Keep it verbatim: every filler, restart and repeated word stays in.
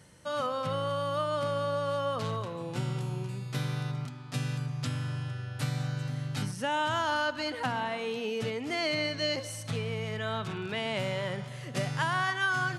Cause I've been hiding in the skin of a man that I don't